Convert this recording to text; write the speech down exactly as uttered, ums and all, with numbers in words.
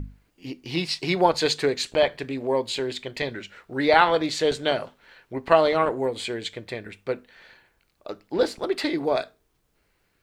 he, he, he wants us to expect to be World Series contenders. Reality says no. We probably aren't World Series contenders. But uh, listen, let me tell you what.